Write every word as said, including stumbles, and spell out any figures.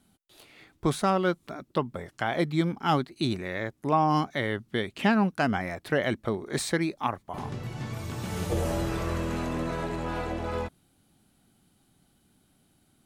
بوصالة التطبيق أديم أود إلى طلا كانون قماية تري البو إسري أربعة